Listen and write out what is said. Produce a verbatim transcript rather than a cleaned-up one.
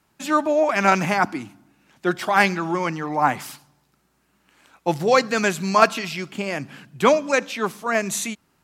miserable and unhappy. They're trying to ruin your life. Avoid them as much as you can. Don't let your friends see